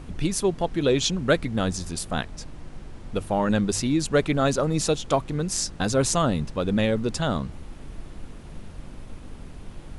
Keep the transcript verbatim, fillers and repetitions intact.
The peaceful population recognizes this fact. The foreign embassies recognize only such documents as are signed by the mayor of the town.